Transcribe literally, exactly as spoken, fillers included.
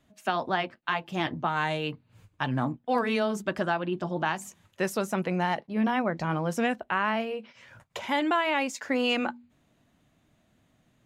felt like I can't buy, I don't know, Oreos because I would eat the whole bag. This was something that you and I worked on, Elizabeth. I can buy ice cream.